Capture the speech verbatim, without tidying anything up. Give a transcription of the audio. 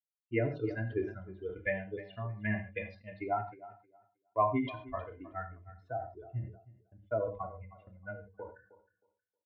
He also sent his sons with a band of strong men against Antiochus, while he took part of the army himself with him, and fell upon him from another quarter.